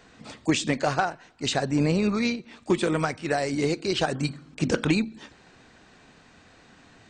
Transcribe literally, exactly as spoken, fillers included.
कुछ ने कहा कि शादी नहीं हुई, कुछ उलमा की राय यह है कि शादी की तकरीब